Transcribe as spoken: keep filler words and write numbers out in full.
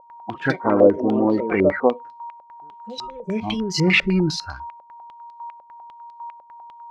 Očakávajte môj príchod? Teším sa. Teším sa.